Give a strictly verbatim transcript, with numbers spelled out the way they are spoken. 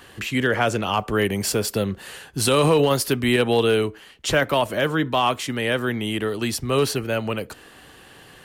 computer has an operating system. Zoho wants to be able to check off every box you may ever need, or at least most of them when it